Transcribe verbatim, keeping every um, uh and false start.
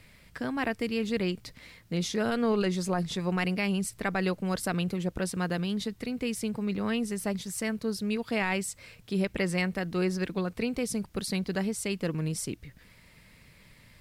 Câmara teria direito. Neste ano, o Legislativo maringaense trabalhou com um orçamento de aproximadamente trinta e cinco milhões e setecentos mil reais, que representa dois vírgula trinta e cinco por cento da receita do município.